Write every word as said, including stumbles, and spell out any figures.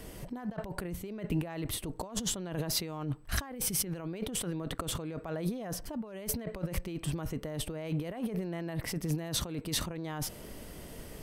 να ανταποκριθεί με την κάλυψη του κόστους των εργασιών. Χάρη στη συνδρομή του στο Δημοτικό Σχολείο Παλαγίας, θα μπορέσει να υποδεχτεί τους μαθητές του έγκαιρα για την έναρξη της νέας σχολικής χρονιάς.